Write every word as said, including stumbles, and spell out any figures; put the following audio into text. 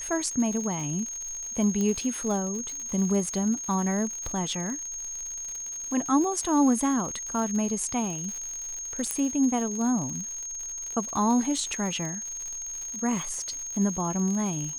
first made a way, then beauty flowed, then wisdom, honor, pleasure. When almost all was out, God made a stay, perceiving that alone, of all his treasure, rest in the bottom lay.